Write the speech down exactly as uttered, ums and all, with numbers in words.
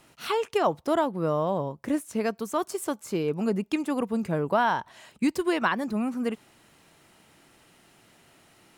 할 게 없더라고요. 그래서 제가 또 서치 서치 뭔가 느낌적으로 본 결과 유튜브에 많은 동영상들이